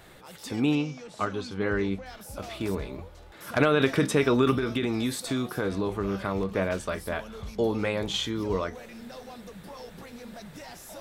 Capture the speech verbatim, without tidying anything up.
to me, are just very appealing. I know that it could take a little bit of getting used to, because loafers are kind of looked at as like that old man shoe, or like